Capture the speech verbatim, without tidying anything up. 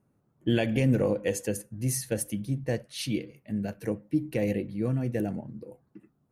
La genro estas disvastigita ĉie en la tropikaj regionoj de la mondo.